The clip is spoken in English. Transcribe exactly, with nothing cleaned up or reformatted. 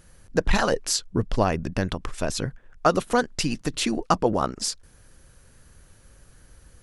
"The palates," replied the dental professor, "are the front teeth, the two upper ones."